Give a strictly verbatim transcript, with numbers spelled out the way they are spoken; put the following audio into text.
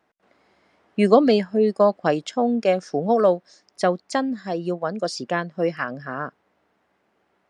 如果未去過葵涌嘅扶屋路就真係要搵個時間去行下